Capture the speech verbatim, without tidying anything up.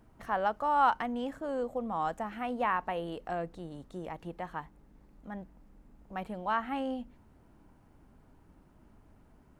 ค่ะแล้วก็อันนี้คือคุณหมอจะให้ยาไปเออกี่กี่อาทิตย์อะคะมันหมายถึงว่าให้